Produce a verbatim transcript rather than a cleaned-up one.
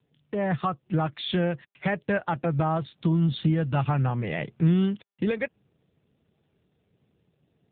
හත් ලක්ෂ හැට අටදාස් තුන්සිය දහනවයයි. ඊළඟට